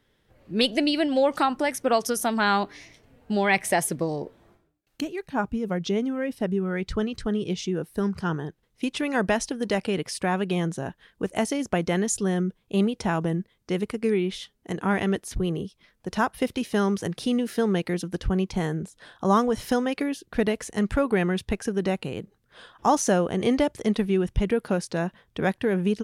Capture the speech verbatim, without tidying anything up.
make them even more complex, but also somehow more accessible. Get your copy of our January February twenty twenty issue of Film Comment, featuring our Best of the Decade extravaganza, with essays by Dennis Lim, Amy Taubin, Devika Girish, and R. Emmett Sweeney, the top fifty films and key new filmmakers of the twenty tens, along with filmmakers, critics, and programmers' picks of the decade. Also, an in-depth interview with Pedro Costa, director of